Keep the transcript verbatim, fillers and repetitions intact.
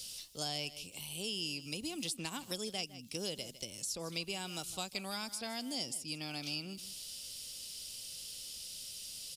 like, hey, maybe I'm just not really that good at this, or maybe I'm a fucking rock star in this, you know what I mean?